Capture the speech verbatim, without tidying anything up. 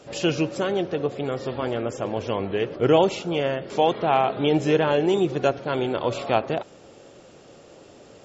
Przerzucaniem tego finansowania na samorządy rośnie kwota między realnymi wydatkami na oświatę